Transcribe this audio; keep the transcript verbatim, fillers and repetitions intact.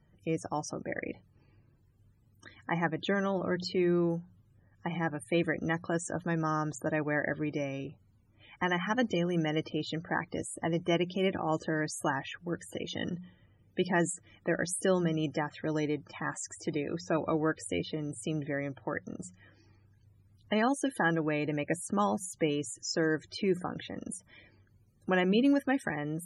is also buried. I have a journal or two. I have a favorite necklace of my mom's that I wear every day. And I have a daily meditation practice at a dedicated altar slash workstation because there are still many death-related tasks to do, so a workstation seemed very important. I also found a way to make a small space serve two functions. When I'm meeting with my friends,